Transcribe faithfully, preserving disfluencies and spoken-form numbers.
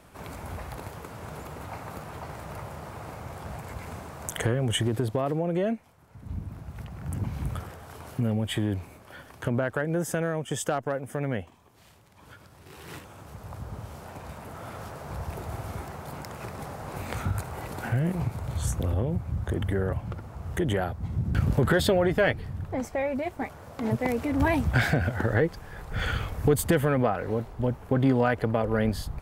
Okay, I want you to get this bottom one again. And then I want you to come back right into the center. I want you to stop right in front of me. All right, slow, good girl. Good job. Well, Kristen, what do you think? It's very different in a very good way. All right. What's different about it? What, what, what do you like about Rain's